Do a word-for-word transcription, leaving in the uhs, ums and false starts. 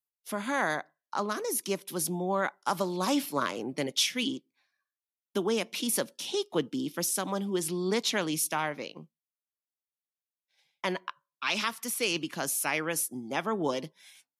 For her, Alana's gift was more of a lifeline than a treat, the way a piece of cake would be for someone who is literally starving. And I have to say, because Cyrus never would,